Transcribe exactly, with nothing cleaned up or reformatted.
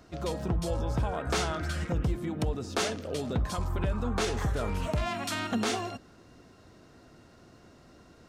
You go through all those hard times, he'll give you all the strength, all the comfort and the wisdom.